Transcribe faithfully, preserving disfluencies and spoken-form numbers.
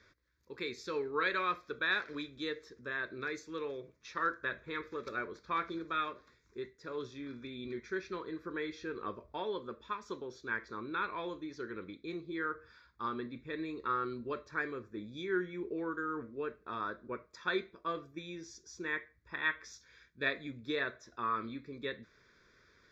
Okay, so right off the bat, we get that nice little chart, that pamphlet that I was talking about. It tells you the nutritional information of all of the possible snacks. Now, not all of these are going to be in here, um, and depending on what time of the year you order, what uh, what type of these snack packs that you get, um, you can get